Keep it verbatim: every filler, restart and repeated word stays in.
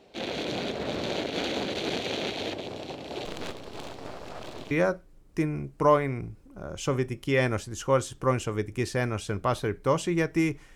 Την πρώην Σοβιετική Ένωση, τις χώρες της πρώην Σοβιετικής Ένωσης εν πάση περιπτώσει, γιατί